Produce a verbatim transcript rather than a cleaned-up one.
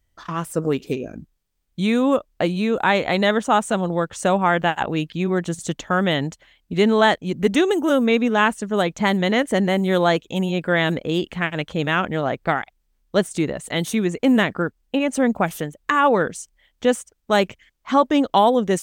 possibly can. You, you, I, I never saw someone work so hard that week. You were just determined. You didn't let you, the doom and gloom maybe lasted for like ten minutes. And then you're like Enneagram eight kind of came out and you're like, all right, let's do this. And she was in that group answering questions, hours, just like helping all of this